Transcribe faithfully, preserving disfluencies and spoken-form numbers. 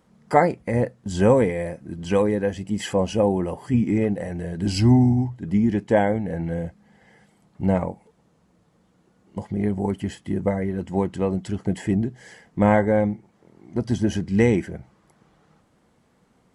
Kai en Zoe. Zoe, daar zit iets van zoologie in en uh, de zoo, de dierentuin en uh, nou, nog meer woordjes die, waar je dat woord wel in terug kunt vinden. Maar uh, dat is dus het leven.